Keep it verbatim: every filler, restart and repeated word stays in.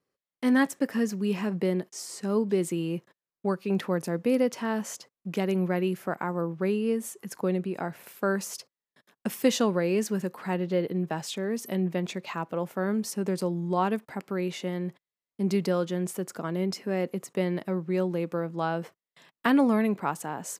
And that's because we have been so busy working towards our beta test, getting ready for our raise. It's going to be our first official raise with accredited investors and venture capital firms. So there's a lot of preparation and due diligence that's gone into it. It's been a real labor of love and a learning process.